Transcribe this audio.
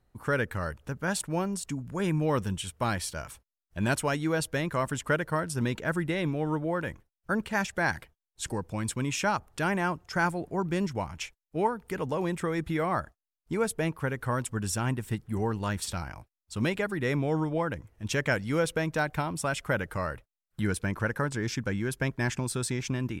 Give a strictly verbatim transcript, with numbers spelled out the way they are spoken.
Credit card. The best ones do way more than just buy stuff. And that's why U S. Bank offers credit cards that make every day more rewarding. Earn cash back. Score points when you shop, dine out, travel, or binge watch. Or get a low intro A P R. U S. Bank credit cards were designed to fit your lifestyle. So make every day more rewarding and check out usbank.com slash credit card. U S. Bank credit cards are issued by U S. Bank National Association N D.